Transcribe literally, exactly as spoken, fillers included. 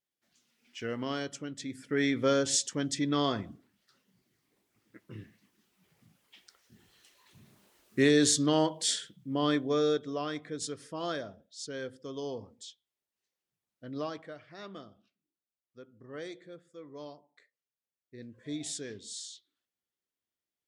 Jeremiah twenty-three, verse twenty-nine. Is not my word like as a fire, saith the Lord, and like a hammer that breaketh the rock in pieces?